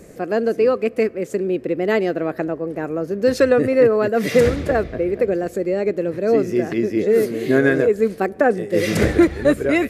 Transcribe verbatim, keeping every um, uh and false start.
Fernando, te digo que este es mi primer año trabajando con Carlos. Entonces yo lo miro y digo, cuando preguntas, viste con la seriedad que te lo pregunta. Sí, sí, sí. sí. No, no, no. Es impactante. Es, es impactante. No, pero,